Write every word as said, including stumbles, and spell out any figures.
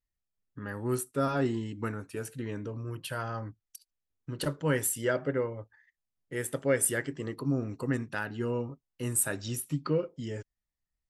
Me gusta y bueno, estoy escribiendo mucha, mucha poesía, pero esta poesía que tiene como un comentario ensayístico y es